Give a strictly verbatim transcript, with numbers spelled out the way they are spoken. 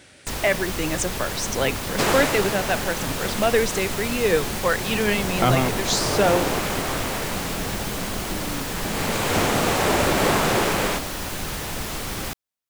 everything is a first. Like, first birthday without that person, first Mother's Day for you, or, you know what I mean? Uh-huh. Like, there's so...